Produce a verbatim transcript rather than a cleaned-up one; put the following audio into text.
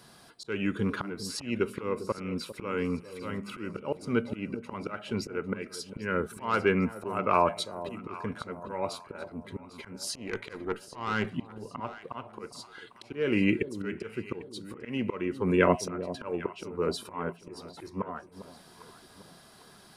So you can kind of see the flow of funds flowing flowing through. But ultimately, the transactions that it makes, you know, five in, five out, people can kind of grasp that and can, can see, okay, we've got five equal out, outputs. Clearly, it's very difficult for anybody from the outside to tell which of those five is, is mine.